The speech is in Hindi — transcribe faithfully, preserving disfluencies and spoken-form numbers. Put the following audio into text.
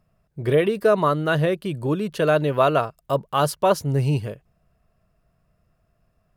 ग्रैडी का मानना है कि गोली चलाने वाला अब आसपास नहीं है।